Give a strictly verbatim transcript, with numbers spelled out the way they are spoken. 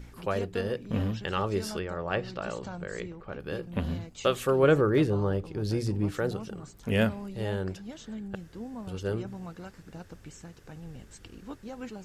quite a bit, mm-hmm. and obviously our lifestyles vary quite a bit. Mm-hmm. But for whatever reason, like, it was easy to be friends with him. Yeah. And I was with him.